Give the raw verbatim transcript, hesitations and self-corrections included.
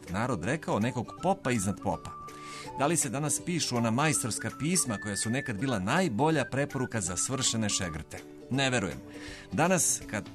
Narod rekao, nekog popa iznad popa. Da li se danas pišu ona majstorska pisma koja su nekad bila najbolja preporuka za svršene šegrte? Ne verujem. Danas, kad